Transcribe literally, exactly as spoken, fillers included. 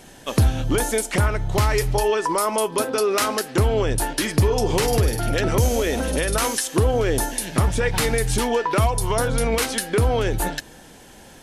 Listen's kinda quiet for his mama, but the llama doing. He's boo-hooing and hooing, and I'm screwing. I'm taking it to adult version, what you doing?